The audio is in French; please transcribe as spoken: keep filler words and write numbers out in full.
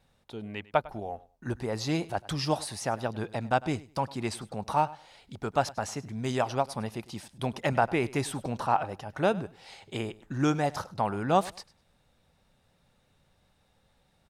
n'est pas courant. Le P S G va toujours se servir de Mbappé. Tant qu'il est sous contrat, il ne peut pas se passer du meilleur joueur de son effectif. Donc Mbappé était sous contrat avec un club et le mettre dans le loft,